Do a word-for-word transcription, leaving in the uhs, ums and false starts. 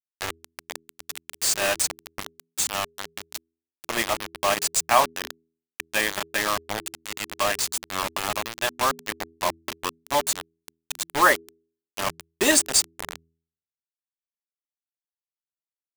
sets, some the other devices out there. They are, they are multimedia devices that are allowed on the network. It will probably work also. It's great. Now, business